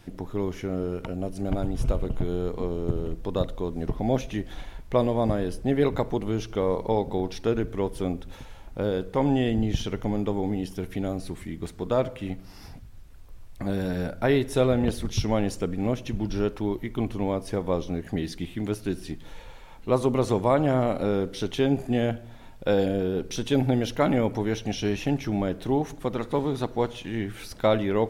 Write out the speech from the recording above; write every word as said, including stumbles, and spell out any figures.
Pochylono się nad zmianami stawek podatku od nieruchomości. Planowana jest niewielka podwyżka o około cztery procent. To mniej niż rekomendował minister finansów i gospodarki, a jej celem jest utrzymanie stabilności budżetu i kontynuacja ważnych miejskich inwestycji. Dla zobrazowania przeciętnie, przeciętne mieszkanie o powierzchni sześćdziesiąt metrów kwadratowych zapłaci w skali roku